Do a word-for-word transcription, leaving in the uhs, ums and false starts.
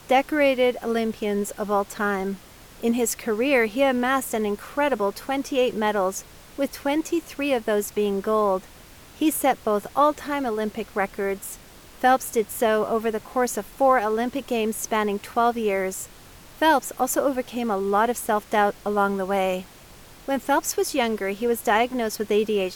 decorated Olympians of all time. In his career, he amassed an incredible twenty-eight medals, with twenty-three of those being gold. He set both all-time Olympic records. Phelps did so over the course of four Olympic Games spanning twelve years. Phelps also overcame a lot of self-doubt along the way. When Phelps was younger, he was diagnosed with A D H